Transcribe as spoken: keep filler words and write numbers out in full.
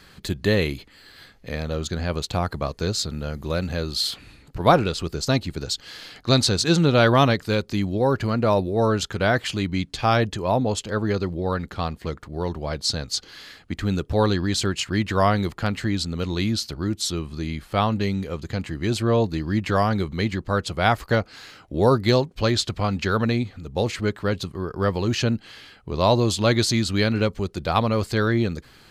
today. And I was going to have us talk about this, and uh, Glenn has provided us with this. Thank you for this. Glenn says, isn't it ironic that the war to end all wars could actually be tied to almost every other war and conflict worldwide since? Between the poorly researched redrawing of countries in the Middle East, the roots of the founding of the country of Israel, the redrawing of major parts of Africa, war guilt placed upon Germany, the Bolshevik Revolution, with all those legacies, we ended up with the domino theory and the